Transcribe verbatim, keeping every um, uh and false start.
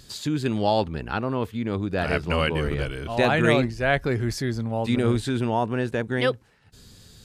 Susan Waldman. I don't know if you know who that I is. I have no Longoria. idea who that is. Oh, I Green? know exactly who Susan Waldman is. Do you know who Susan Waldman is, Deb Green? Nope.